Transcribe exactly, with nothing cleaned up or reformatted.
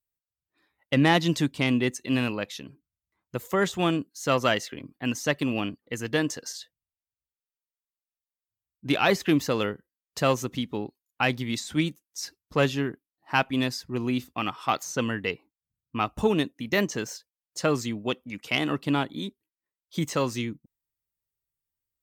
Imagine two candidates in an election. The first one sells ice cream, and the second one is a dentist. The ice cream seller tells the people, I give you sweets, pleasure, happiness, relief on a hot summer day. My opponent, the dentist, tells you what you can or cannot eat. He tells you